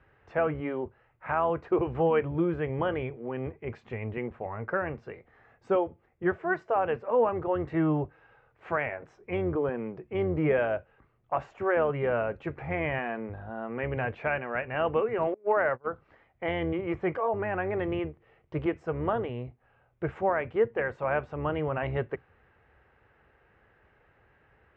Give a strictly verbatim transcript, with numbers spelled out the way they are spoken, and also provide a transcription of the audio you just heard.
tell you how to avoid losing money when exchanging foreign currency. So your first thought is, oh, I'm going to France, England, India, Australia, Japan, uh, maybe not China right now, but you know, wherever. And you think, oh man, I'm going to need to get some money before I get there, so I have some money when I hit the